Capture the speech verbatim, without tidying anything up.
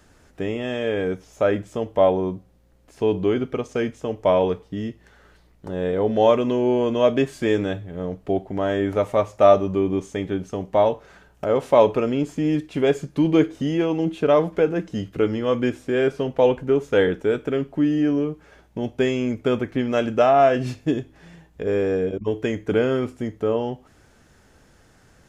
tem é sair de São Paulo. Sou doido pra sair de São Paulo aqui. É, eu moro no, no A B C, né? É um pouco mais afastado do, do centro de São Paulo. Aí eu falo, pra mim, se tivesse tudo aqui, eu não tirava o pé daqui. Pra mim, o A B C é São Paulo que deu certo. É tranquilo, não tem tanta criminalidade, é, não tem trânsito, então.